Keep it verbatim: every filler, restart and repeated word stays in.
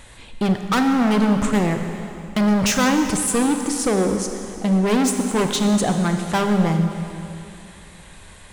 In unremitting prayer, and in trying to save the souls and raise the fortunes of my fellow men.